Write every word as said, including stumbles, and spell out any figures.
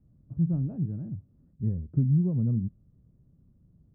앞에서 한 거 아니잖아요. 예, 그 이유가 뭐냐면